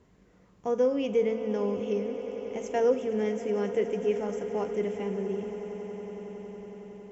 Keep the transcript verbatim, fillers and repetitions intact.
Although we didn't know him, as fellow humans we wanted to give our support to the family.